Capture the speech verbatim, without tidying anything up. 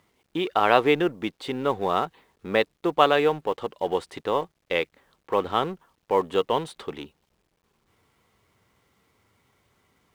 ই আৰাভেনুত বিচ্ছিন্ন হোৱা মেট্টুপালায়ম পথত অৱস্থিত এক প্ৰধান পৰ্যটনস্থলী।